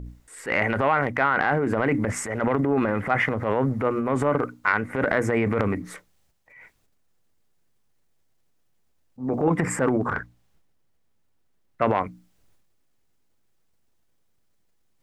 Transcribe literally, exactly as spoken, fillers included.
بس احنا طبعا هنتكلم عن اهلي وزمالك، بس احنا برضو ما ينفعش نتغاضى النظر عن فرقه زي بيراميدز بقوه الصاروخ. طبعا.